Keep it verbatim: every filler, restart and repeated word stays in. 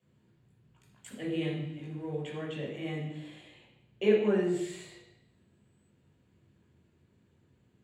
again, in rural Georgia. And it was